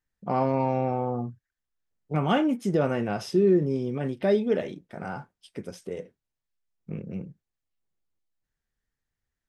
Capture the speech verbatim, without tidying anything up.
ああ、まあ、毎日ではないな。週に、まあ、にかいぐらいかな。聞くとして。うんうん。